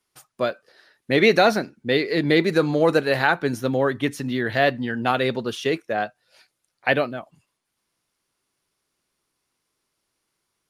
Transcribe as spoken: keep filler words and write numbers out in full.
but maybe it doesn't. Maybe, maybe the more that it happens, the more it gets into your head and you're not able to shake that. I don't know.